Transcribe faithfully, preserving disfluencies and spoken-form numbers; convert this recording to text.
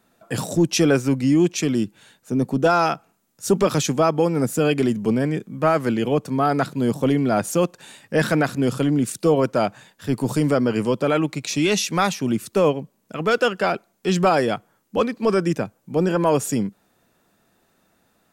האיכות של הזוגיות שלי, זו נקודה סופר חשובה, בואו ננסה רגע להתבונן בה ולראות מה אנחנו יכולים לעשות, איך אנחנו יכולים לפתור את החיכוכים והמריבות הללו, כי כשיש משהו לפתור, הרבה יותר קל, יש בעיה, בואו נתמודד איתה, בואו נראה מה עושים.